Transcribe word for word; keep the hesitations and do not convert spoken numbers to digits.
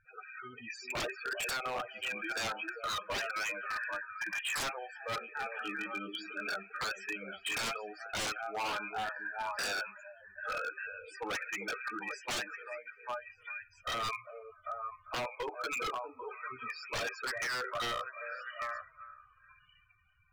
the Foodie Slicer channel. You can do that uh, by going to the channels button at FoodieLoops and then pressing channels add one and uh, selecting the Foodie Slicer. Um, I'll open the Foodie Slicer here. Uh,